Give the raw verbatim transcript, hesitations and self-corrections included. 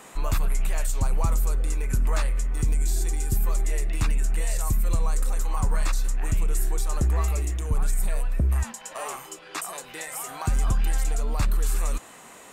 Motherfucking caption like, why the fuck these niggas brag? These niggas shitty as fuck, yeah, these niggas gas. I'm feeling like Clank on my ratchet. We put a switch on the Glock, all you doing is tap. Uh, uh, tap dancing, might in the bitch, nigga like Chris Hunt.